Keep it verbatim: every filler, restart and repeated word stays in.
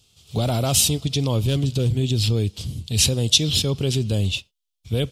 Guarará, cinco de novembro de dois mil e dezoito. Excelentíssimo senhor presidente, venho